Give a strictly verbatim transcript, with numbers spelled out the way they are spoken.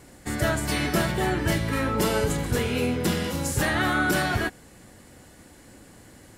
Dusty, but the liquor was clean. Sound of